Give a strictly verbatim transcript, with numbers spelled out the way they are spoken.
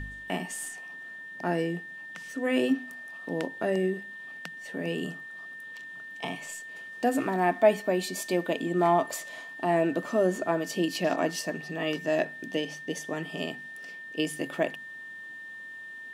S O three or O three S. Doesn't matter, both ways you still get you the marks. Um, because I'm a teacher, I just happen to know that this, this one here is the correct